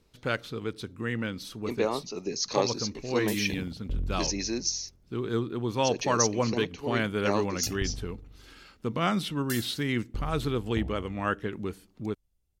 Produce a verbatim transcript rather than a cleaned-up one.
aspects of its agreements with its of this public employee unions into doubt. Diseases, it, it was all part of one big plan that everyone disease. agreed to. The bonds were received positively by the market with, with